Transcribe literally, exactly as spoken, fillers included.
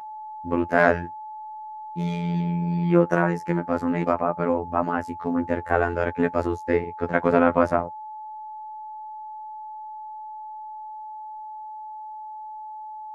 brutal. Y otra vez que me pasó mi papá, pero vamos así como intercalando a ver qué le pasó a usted, qué otra cosa le ha pasado.